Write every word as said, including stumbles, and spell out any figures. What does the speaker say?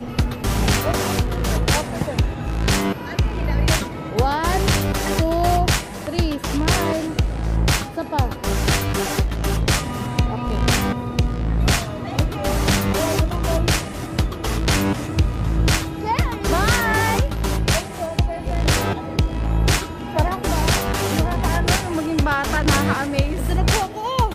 One, two, three, smile. Isa pa. Okay. Bye! Parang ba? Maging bata, nakaka-amaze.